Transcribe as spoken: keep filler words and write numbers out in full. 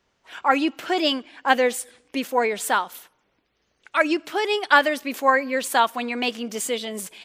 Are you putting others before yourself? Are you putting others before yourself when you're making decisions